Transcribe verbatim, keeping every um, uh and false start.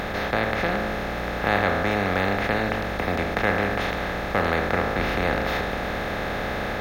satisfaction I have been mentioned in the credits for my proficiency.